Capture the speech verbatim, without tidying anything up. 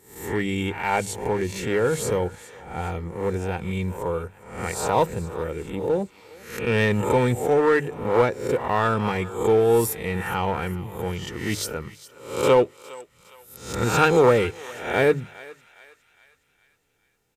free ad-supported tier. So um, what does that mean for myself and for other people? And going forward, what are my goals and how I'm going to reach them? So, the time away, I had